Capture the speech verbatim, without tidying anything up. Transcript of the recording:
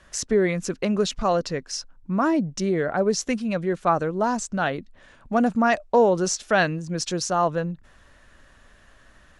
experience of English politics. My dear, I was thinking of your father last night, one of my oldest friends, Mister Salvin.